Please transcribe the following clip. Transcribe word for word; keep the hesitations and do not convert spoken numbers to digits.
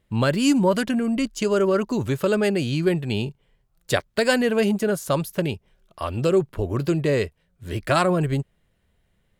మరీ మొదటి నుండి చివరి వరకు విఫలమైన ఈవెంట్ని చెత్తగా నిర్వహించిన సంస్థని అందరూ పొగుడుతుంటే వికారం అనిపిం